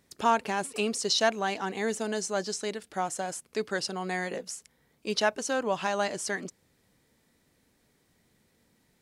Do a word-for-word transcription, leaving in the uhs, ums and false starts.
This podcast aims to shed light on Arizona's legislative process through personal narratives. Each episode will highlight a certain